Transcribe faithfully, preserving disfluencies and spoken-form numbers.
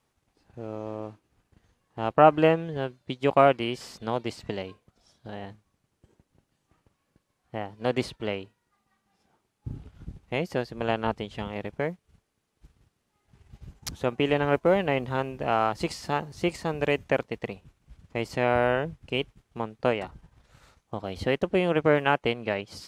So, uh, problem sa video card is no display. So, ayan. Ayan, no display. Okay, so simulan natin siyang i-repair. So, ang pila ng repair, six hundred thirty-three. Kay Sir Kate Montoya. Okay, so ito po yung repair natin, guys.